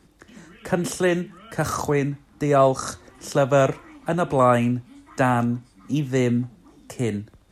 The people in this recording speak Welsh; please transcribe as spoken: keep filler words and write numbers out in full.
Cynllun, cychwyn, diolch, llyfr, yn y blaen, dan, i ddim, cyn.